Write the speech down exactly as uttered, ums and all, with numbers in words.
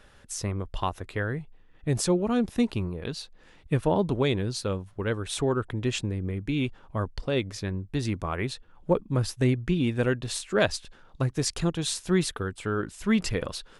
Same apothecary. And so what I'm thinking is, if all duennas, of whatever sort or condition they may be, are plagues and busybodies, what must they be that are distressed, like this Countess Three Skirts or Three Tails,